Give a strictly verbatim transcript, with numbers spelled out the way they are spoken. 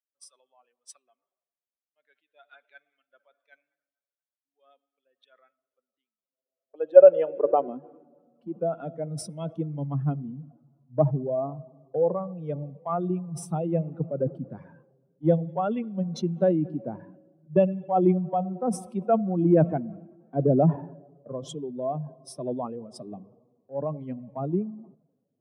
sallallahu alaihi wasallam, maka kita akan mendapatkan dua pelajaran penting. Pelajaran yang pertama, kita akan semakin memahami bahwa orang yang paling sayang kepada kita, yang paling mencintai kita, dan paling pantas kita muliakan adalah Rasulullah sallallahu alaihi wasallam. Orang yang paling